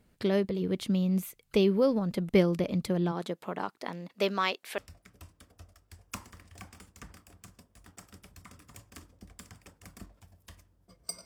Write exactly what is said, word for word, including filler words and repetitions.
globally, which means they will want to build it into a larger product, and they might... For-